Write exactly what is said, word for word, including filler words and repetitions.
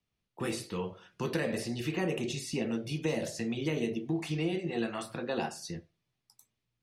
Questo potrebbe significare che ci siano diverse migliaia di buchi neri nella nostra galassia.